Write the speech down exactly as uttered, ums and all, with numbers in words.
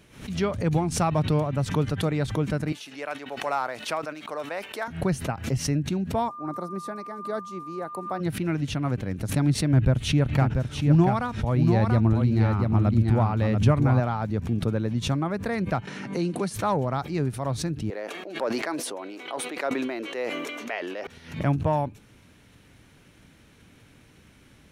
E buon sabato ad ascoltatori e ascoltatrici di Radio Popolare. Ciao da Niccolo Vecchia, questa è Senti un po', una trasmissione che anche oggi vi accompagna fino alle diciannove e trenta. Stiamo insieme per circa, per circa un'ora, poi un'ora, diamo la linea diamo all'abituale giornale radio appunto delle diciannove e trenta, e in questa ora io vi farò sentire un po' di canzoni auspicabilmente belle. È un po'